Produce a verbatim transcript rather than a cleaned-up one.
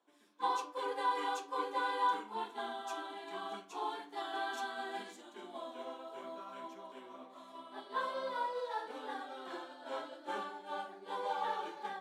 Acordai, acordai, acordai, acordai, João. La la la la la la.